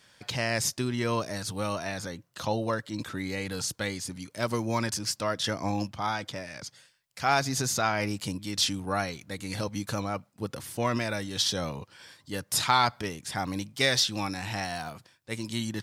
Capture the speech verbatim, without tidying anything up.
podcast studio as well as a co-working creative space. If you ever wanted to start your own podcast, Kazi Society can get you right. They can help you come up with the format of your show, your topics, how many guests you want to have. They can give you the